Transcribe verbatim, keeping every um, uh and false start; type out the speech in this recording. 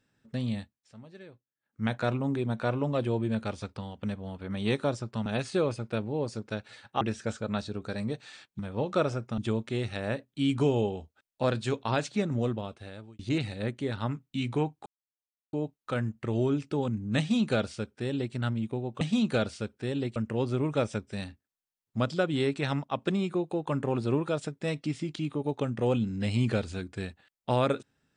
نہیں ہے، سمجھ رہے ہو؟ میں کر لوں گی، میں کر لوں گا جو بھی میں کر سکتا ہوں اپنے پاؤں پہ، میں یہ کر سکتا ہوں، میں ایسے ہو سکتا ہے، وہ ہو سکتا ہے، آپ ڈسکس کرنا شروع کریں گے، میں وہ کر سکتا ہوں، جو کہ ہے ایگو۔ اور جو آج کی انمول بات ہے وہ یہ ہے کہ ہم ایگو کو کنٹرول تو نہیں کر سکتے، لیکن ہم ایگو کو نہیں کر سکتے لیکن کنٹرول ضرور کر سکتے ہیں۔ مطلب یہ کہ ہم اپنی ایگو کو کنٹرول ضرور کر سکتے ہیں، کسی کی ایگو کو کنٹرول نہیں کر سکتے۔ اور